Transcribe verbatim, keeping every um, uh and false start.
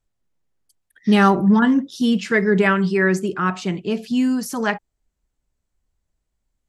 Now, one key trigger down here is the option. If you select